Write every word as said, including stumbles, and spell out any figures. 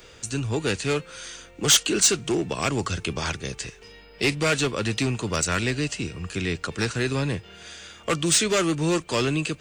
दिन हो गए थे और मुश्किल से दो बार वो घर के बाहर गए थे। एक बार जब अदिति उनको बाजार ले गई थी उनके लिए कपड़े खरीदवाने, और दूसरी बार विभोर कॉलोनी के